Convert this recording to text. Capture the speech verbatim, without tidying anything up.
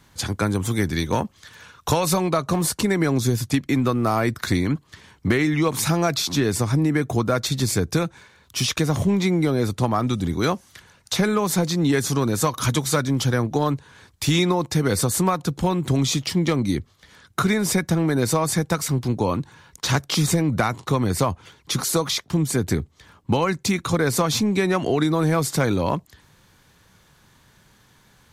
잠깐 좀 소개해드리고, 거성닷컴 스킨의 명수에서 딥 인 더 나이트 크림, 매일 유업 상하 치즈에서 한입의 고다 치즈 세트, 주식회사 홍진경에서 더 만두 드리고요. 첼로 사진 예술원에서 가족사진 촬영권, 디노탭에서 스마트폰 동시 충전기, 크린 세탁맨에서 세탁 상품권, 자취생닷컴에서 즉석 식품 세트, 멀티컬에서 신개념 올인원 헤어스타일러,